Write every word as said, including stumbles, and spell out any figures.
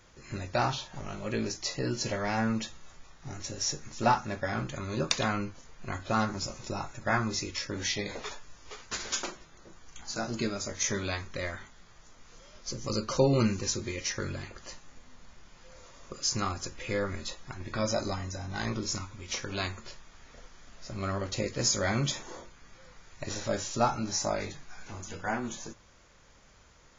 like that, and what I'm going to do is tilt it around until it's sitting flat on the ground. And when we look down in our plan and something flat on the ground, we see a true shape. So that'll give us our true length there. So if it was a cone, this would be a true length. But it's not, it's a pyramid. And because that line's at an angle, it's not going to be true length. So I'm going to rotate this around as if I flatten the side onto the ground.